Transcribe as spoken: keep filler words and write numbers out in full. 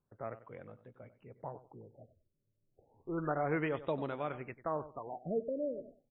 ja tarkkoja noiden kaikkien paukkujen kanssa. Ymmärrän hyvin, jos tommonen varsinkin taustalla. Hei, tänään!